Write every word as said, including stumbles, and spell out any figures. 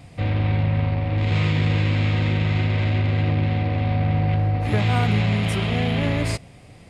让你最